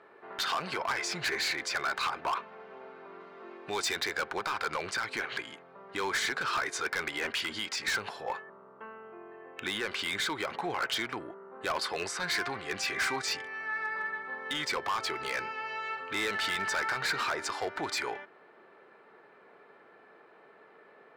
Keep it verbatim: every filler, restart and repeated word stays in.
常有爱心人士前来探望。目前这个不大的农家院里有十个孩子跟李艳萍一起生活。李艳萍收养孤儿之路要从三十多年前说起。一九八九年，李艳萍在刚生孩子后不久，